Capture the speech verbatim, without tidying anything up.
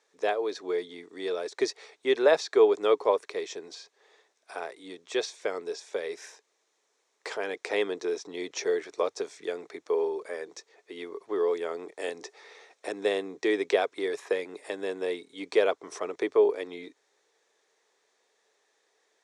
that was where you realized, because you'd left school with no qualifications, uh, you just found this faith, kind of came into this new church with lots of young people, and you we were all young, and and then do the gap year thing, and then they you get up in front of people and you